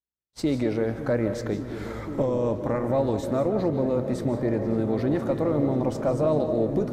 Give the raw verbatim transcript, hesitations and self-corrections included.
Сеги же Карельской э, прорвалось наружу, было письмо, передано его жене, в котором он рассказал о пытках.